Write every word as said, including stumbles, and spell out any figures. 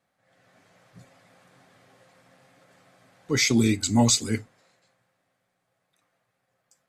Bush leagues mostly.